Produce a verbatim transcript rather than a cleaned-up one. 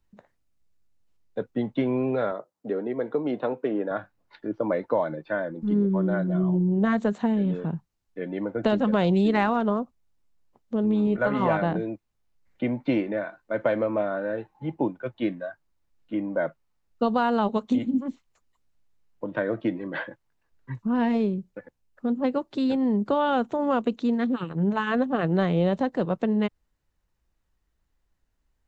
แต่จริงๆอ่ะเดี๋ยวนี้มันก็มีทั้งปีนะคือสมัยก่อนอ่ะใช่มันอืกินเฉพาะหน้าหนามวน่าจะใช่เดี๋ยวนี้ค่ะเดี๋ยวนี้มันก็แต่กินสกันมัยนี้ทั้งปีแล้วอะเนาะมันมีอืมแล้ตวอีกลอดอะอย่างหนึ่งกิมจิเนี่ยไปไปมามาๆนะญี่ปุ่นก็กินนะกินแบบก็บ้านเราก็กิที่น คนไทยก็กินใช่ไหมใช่คนไทยก็กินก็ต้องมาไปกินอาหารร้านอาหารไหนนะถ้าเกิดว่าเป็นแนว